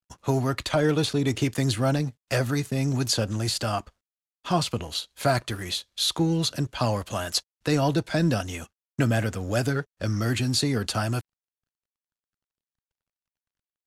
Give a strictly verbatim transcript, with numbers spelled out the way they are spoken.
who work tirelessly to keep things running, everything would suddenly stop. Hospitals, factories, schools, and power plants, they all depend on you, no matter the weather, emergency, or time of